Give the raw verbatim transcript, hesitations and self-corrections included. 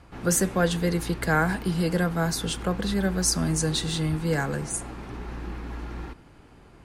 Você pode verificar e regravar suas próprias gravações antes de enviá-las.